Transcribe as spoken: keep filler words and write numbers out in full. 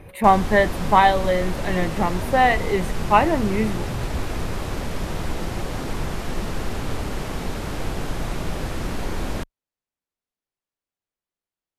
trumpets, violins, and a drum set is quite unusual.